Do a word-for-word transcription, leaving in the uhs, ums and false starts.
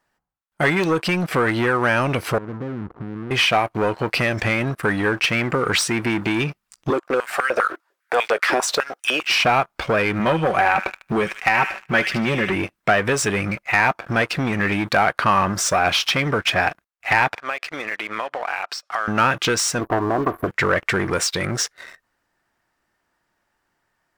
Are you looking for a year-round, affordable, and timely shop local campaign for your chamber or C V B? Look no further. Build a custom Eat, Shop, Play mobile app with App My Community by visiting appmycommunity.com slash chamberchat. App My Community mobile apps are not just simple membership directory listings.